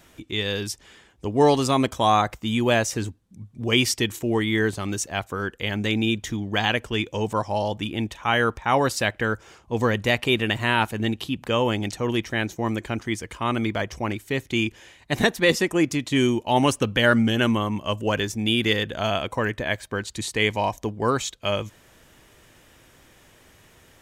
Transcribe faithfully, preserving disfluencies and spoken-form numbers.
is the world is on the clock. The U S has wasted four years on this effort, and they need to radically overhaul the entire power sector over a decade and a half and then keep going and totally transform the country's economy by twenty fifty. And that's basically to do almost the bare minimum of what is needed, uh, according to experts, to stave off the worst of